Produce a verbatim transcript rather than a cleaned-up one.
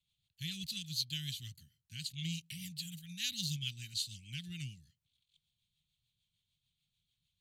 Hey, yo, what's up? This is Darius Rucker. That's me and Jennifer Nettles on my latest song, Never Been Over.